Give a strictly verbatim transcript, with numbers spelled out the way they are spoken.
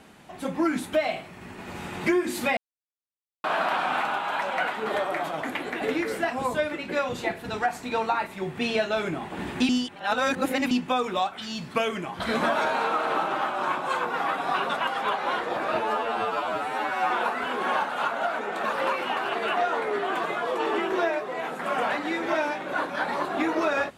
To Bruce Bear, Goose Fair. You've slept with so many girls yet for the rest of your life you'll be a loner. E Ebola, Ebola. You work, and you work, you work.